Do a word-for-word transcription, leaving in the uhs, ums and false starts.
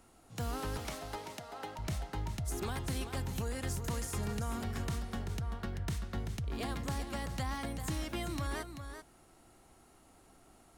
Смотри, как вырос твой сынок. Я благодарен тебе, мама.